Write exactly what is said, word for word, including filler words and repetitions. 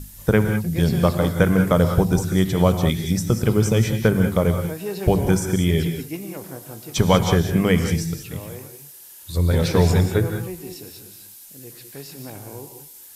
Trebuie, dacă ai termeni care pot descrie ceva ce există, trebuie să ai și termeni care pot descrie ceva ce nu există. Sondern exempel.